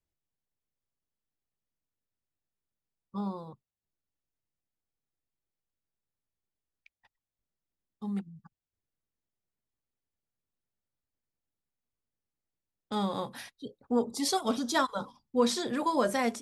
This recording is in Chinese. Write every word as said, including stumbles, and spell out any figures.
嗯，我明白。嗯嗯，就我其实我是这样的，我是如果我在